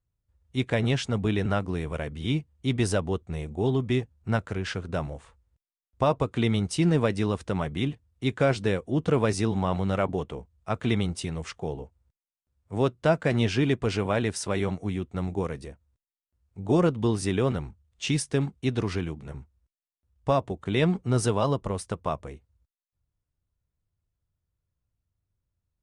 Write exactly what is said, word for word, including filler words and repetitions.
И, конечно, были наглые воробьи и беззаботные голуби на крышах домов. Папа Клементины водил автомобиль и каждое утро возил маму на работу, а Клементину в школу. Вот так они жили-поживали в своем уютном городе. Город был зеленым, чистым и дружелюбным. Папу Клем называла просто папой.